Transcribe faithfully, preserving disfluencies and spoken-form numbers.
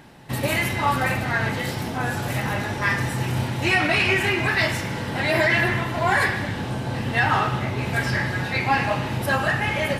It is called right from our magician's post, like I've been practicing. The Amazing Whippet! Have you heard of it before? No? Okay, you go sure. Retreat, wonderful. So Whippet is a